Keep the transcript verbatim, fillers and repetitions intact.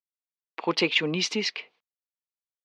protektionistisk